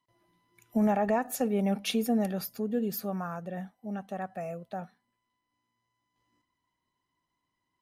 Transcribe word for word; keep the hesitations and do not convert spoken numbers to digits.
Una ragazza viene uccisa nello studio di sua madre, una terapeuta.